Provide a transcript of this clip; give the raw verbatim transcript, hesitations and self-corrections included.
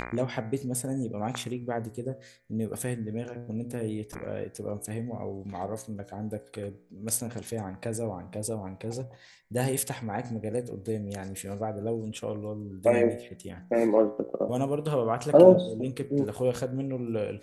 لو حبيت مثلا يبقى معاك شريك بعد كده، انه يبقى فاهم دماغك، وان انت ي- تبقى تبقى مفهمه او معرفه انك عندك مثلا خلفية عن كذا وعن كذا وعن كذا. ده هيفتح معاك مجالات قدام يعني فيما بعد، لو ان شاء الله الدنيا فاهم نجحت يعني. فاهم قصدك اه. وانا برضه هبعت لك خلاص. اللينك اللي اخويا خد منه ال-